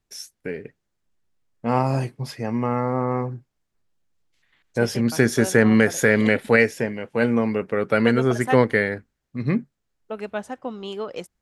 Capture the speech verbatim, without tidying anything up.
Este, ay, ¿cómo se llama? Ya Se se, te se, pasó se, el se me, nombre. se me fue, se me fue el nombre, pero Lo también que es así pasa, como que, ujú, lo que pasa conmigo es